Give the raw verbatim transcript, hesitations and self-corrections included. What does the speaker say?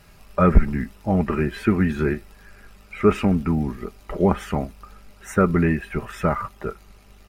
Avenue André Cerizay, soixante-douze, trois cents Sablé-sur-Sarthe